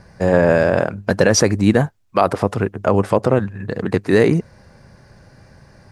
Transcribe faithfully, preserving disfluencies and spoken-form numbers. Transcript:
آه، مدرسة جديدة بعد فترة، أول فترة ال- الابتدائي.